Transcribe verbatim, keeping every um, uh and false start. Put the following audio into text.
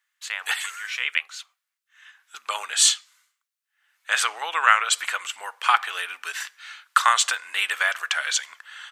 sandwich in your shavings. Bonus. As the world around us becomes more populated with constant native advertising,